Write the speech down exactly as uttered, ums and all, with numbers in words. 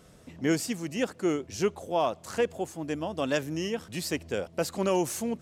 mais aussi vous dire que je crois très profondément dans l'avenir du secteur. Parce qu'on a au fond